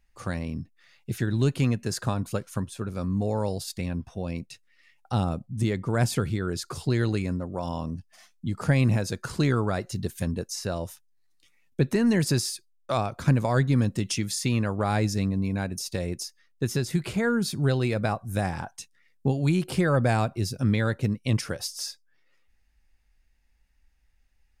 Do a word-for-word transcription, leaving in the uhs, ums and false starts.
Crane. If you're looking at this conflict from sort of a moral standpoint, uh, the aggressor here is clearly in the wrong. Ukraine has a clear right to defend itself. But then there's this uh, kind of argument that you've seen arising in the United States that says, who cares really about that? What we care about is American interests.